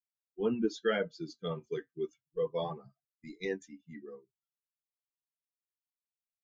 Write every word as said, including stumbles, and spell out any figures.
One describes his conflict with Ravana, the anti-hero.